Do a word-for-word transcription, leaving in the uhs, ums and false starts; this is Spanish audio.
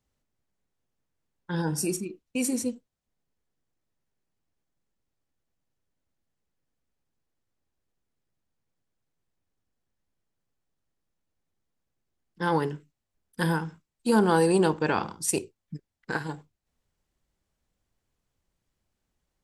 Ajá, sí, sí, sí, sí, sí. Ah, bueno. Ajá. Yo no adivino, pero sí. Ajá.